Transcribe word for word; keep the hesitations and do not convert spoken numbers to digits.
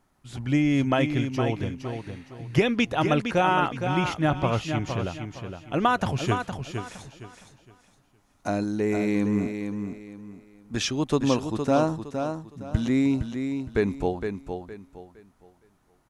זה בלי מייקל ג'ורדן. גמביט המלכה בלי שני הפרשים שלה. על מה אתה חושב? על בשירות עוד מלכותה בלי בן פורג.